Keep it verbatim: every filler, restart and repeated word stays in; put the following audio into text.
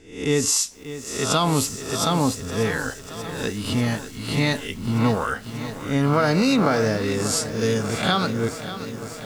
it's it's almost it's almost there that you can't you can't ignore. And what I mean by that is the the comic book